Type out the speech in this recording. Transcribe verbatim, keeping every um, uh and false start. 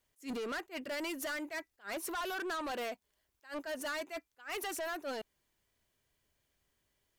Cinema थिएटरांनी जाणट्यांक कांयच वालोर ना मरे. तांकां जाय तें कांयच आसना थंय.